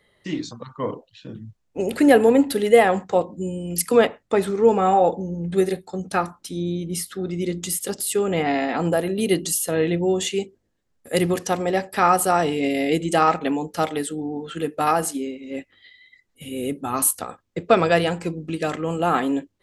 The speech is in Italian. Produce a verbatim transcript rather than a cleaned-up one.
Sì, sono d'accordo, sì. Mm, Quindi al momento l'idea è un po', mh, siccome poi su Roma ho mh, due o tre contatti di studi, di registrazione, è andare lì, registrare le voci, e riportarmele a casa e editarle, montarle su- sulle basi e, e basta. E poi magari anche pubblicarlo online.